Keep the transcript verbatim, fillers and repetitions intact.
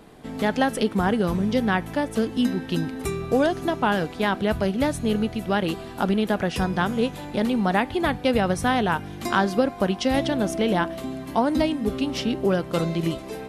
यातलाच एक मार्ग म्हणजे नाटकाचं ई बुकिंग। ओळख ना पाळख या आपल्या पहिल्याच निर्मितीद्वारे अभिनेता प्रशांत दामले यांनी मराठी नाट्य व्यवसायाला आजवर परिचयाच्या नसलेल्या ऑनलाईन बुकिंगशी ओळख करून दिली।